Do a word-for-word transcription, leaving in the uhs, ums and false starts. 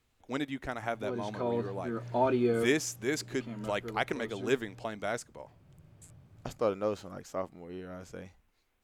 When did you kind of have that what moment where you were like, audio this this could, like, really I can make a living playing basketball? I started noticing, like, sophomore year, I'd say.